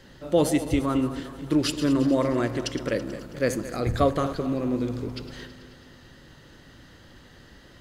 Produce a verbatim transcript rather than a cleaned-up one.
pozitivan, društveno, moralno-etički predznak, ali kao takav moramo da ga proučimo.